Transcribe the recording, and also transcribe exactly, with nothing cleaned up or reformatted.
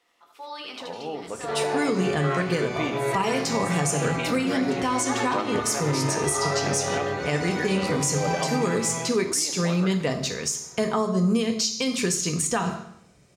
Oh, look at Truly unforgettable. Viator has over three hundred thousand travel experiences to choose from. Everything from simple tours to extreme adventures and all the niche, interesting stuff.